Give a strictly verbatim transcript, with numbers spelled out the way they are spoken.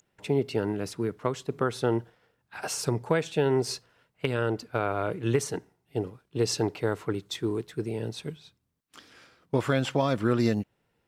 opportunity unless we approach the person, ask some questions, and uh, listen, you know, listen carefully to to the answers. Well, Francois, I've really enjoyed